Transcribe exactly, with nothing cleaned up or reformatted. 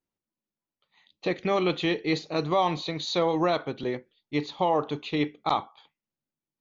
Technology is advancing so rapidly, it's hard to keep up.